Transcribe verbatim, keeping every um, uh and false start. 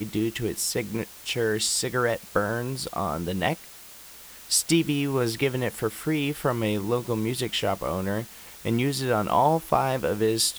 due to its signature cigarette burns on the neck. Stevie was given it for free from a local music shop owner and used it on all five of his